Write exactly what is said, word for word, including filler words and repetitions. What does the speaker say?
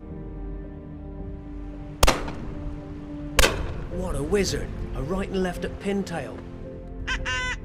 What a wizard. A right and left at Pintail.